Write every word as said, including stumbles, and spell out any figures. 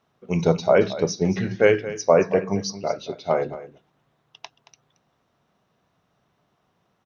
Unterteilt das Winkelfeld in zwei deckungsgleiche Teile.